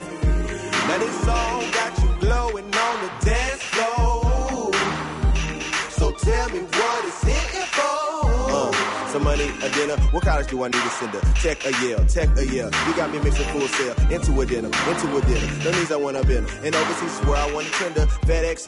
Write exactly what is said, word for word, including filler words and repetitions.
Now this song got you glowing on the dance floor. So tell me what it's hitting for. Uh, some money, a dinner. What college do I need to send her? Tech a Yale, tech a Yale. You got me mixing full sale. Into a dinner, into a dinner. The knees I want up in her. And overseas where I want to trend her. FedEx,